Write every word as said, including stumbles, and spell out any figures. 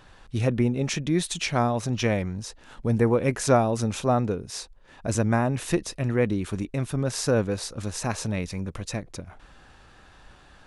He had been introduced to Charles and James when they were exiles in Flanders, as a man fit and ready for the infamous service of assassinating the Protector.